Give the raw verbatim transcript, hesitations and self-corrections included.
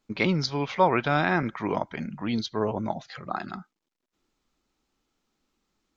Gainesville, Florida and grew up in Greensboro, North Carolina.